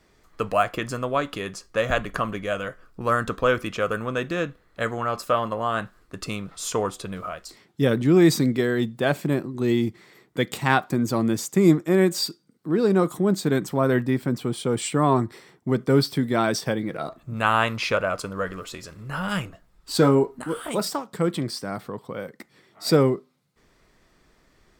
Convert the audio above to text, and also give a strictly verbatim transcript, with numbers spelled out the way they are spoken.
the black kids and the white kids, they had to come together, learn to play with each other. And when they did, everyone else fell in the line. The team soars to new heights. Yeah, Julius and Gary definitely the captains on this team. And it's really no coincidence why their defense was so strong with those two guys heading it up. Nine shutouts in the regular season. Nine. So Nine. let's talk coaching staff real quick. So